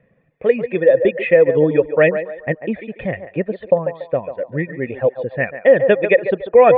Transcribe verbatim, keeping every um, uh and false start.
Please give it a big share with all your friends, and if you can, give us five stars. That really, really helps us out. And don't forget to subscribe.